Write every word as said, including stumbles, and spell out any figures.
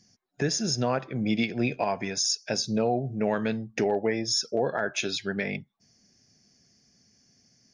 This is not immediately obvious as no Norman doorways or arches remain.